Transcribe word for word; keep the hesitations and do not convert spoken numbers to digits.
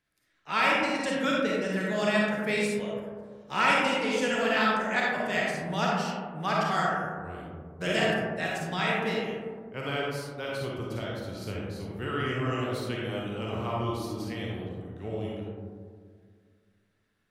I think it's a good thing that they're going after Facebook. I think they should have went after Equifax much, much harder. Right. But that, that's my opinion. And that's that's what the text is saying. So very interesting on, on how this is handled. Going